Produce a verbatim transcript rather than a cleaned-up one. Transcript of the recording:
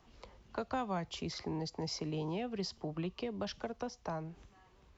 какова численность населения в республике башкортостан